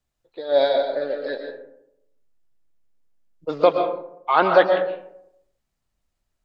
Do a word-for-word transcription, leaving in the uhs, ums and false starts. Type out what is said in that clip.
آه، بالظبط. عندك